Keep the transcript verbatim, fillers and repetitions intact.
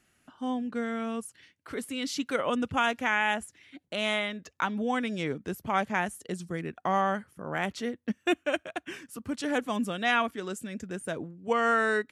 homegirls, Chrissy and Sheik are on the podcast, and I'm warning you, this podcast is rated R for ratchet. So put your headphones on now if you're listening to this at work,